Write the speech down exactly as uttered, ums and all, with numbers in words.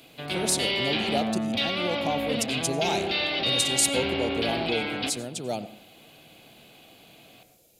Mercer in the lead up to the annual conference in July. Ministers spoke about their ongoing concerns around